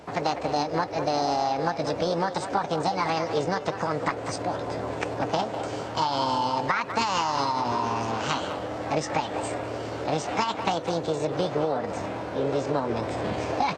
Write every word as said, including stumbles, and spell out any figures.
That the, the MotoGP, motorsport in general is not a contact sport, okay? Uh, but uh, respect. Respect, I think, is a big word in this moment.